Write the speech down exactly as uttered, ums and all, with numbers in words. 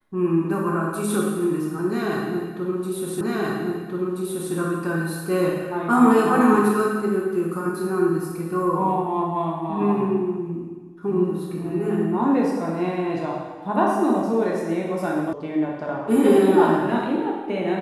うん、だから辞書っていうんですかね、ネットの辞書し、ね、ネットの辞書調べたりして、はい、あ、もうやっぱり間違ってるっていう感じなんですけど、うん、そうですけどね。何ですかね、じゃあ、正すのもそうですね、ゆうこさんのっていうんだったら。ええー、今、な今って